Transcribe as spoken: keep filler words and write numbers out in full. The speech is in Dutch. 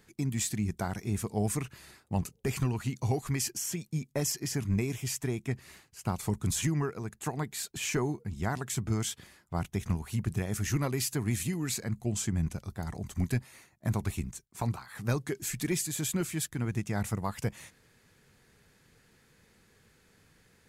industrie het daar even over, want technologie hoogmis C E S is er neergestreken, staat voor Consumer Electronics Show, een jaarlijkse beurs waar technologiebedrijven, journalisten, reviewers en consumenten elkaar ontmoeten. En dat begint vandaag. Welke futuristische snufjes kunnen we dit jaar verwachten?